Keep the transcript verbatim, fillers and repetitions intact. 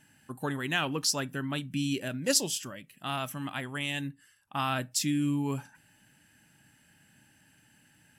recording right now, it looks like there might be a missile strike uh, from Iran uh, to